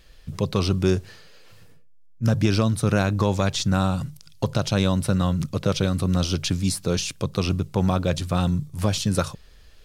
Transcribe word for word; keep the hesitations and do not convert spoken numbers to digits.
po to, żeby na bieżąco reagować na otaczające, no, otaczającą nas rzeczywistość, po to, żeby pomagać wam właśnie zachować